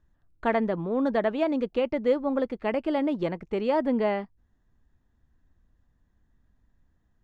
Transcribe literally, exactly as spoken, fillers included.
கடந்த மூணு தடவையா நீங்க கேட்டது உங்களுக்கு கிடைக்கலன்னு எனக்கு தெரியாதுங்க.